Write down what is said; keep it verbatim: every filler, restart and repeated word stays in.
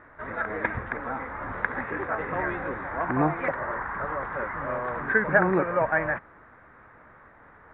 No. Two pounds of the lot, ain't it?